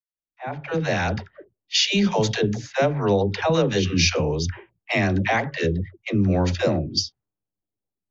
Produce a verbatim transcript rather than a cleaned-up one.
After that, she hosted several television shows and acted in more films.